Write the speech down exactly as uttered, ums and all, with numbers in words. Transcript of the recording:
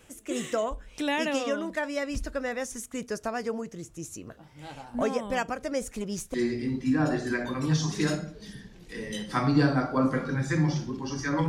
escrito claro. y que yo nunca había visto que me habías escrito. Estaba yo muy tristísima. No. Oye, pero aparte me escribiste... Eh, entidades de la economía social, eh, familia a la cual pertenecemos, el Grupo Social